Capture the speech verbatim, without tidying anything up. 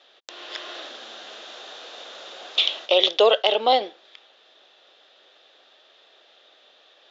эльдор эрмен